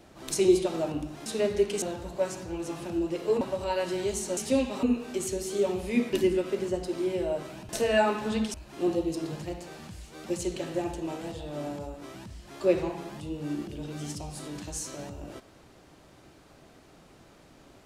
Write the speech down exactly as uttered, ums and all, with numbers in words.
C'est une histoire d'amour. Soulève des questions. Pourquoi est-ce qu'on les enferme dans des homes? Par rapport à la vieillesse, question, et c'est aussi en vue de développer des ateliers. C'est un projet qui est dans des maisons de retraite pour essayer de garder un témoignage cohérent de leur existence, d'une trace.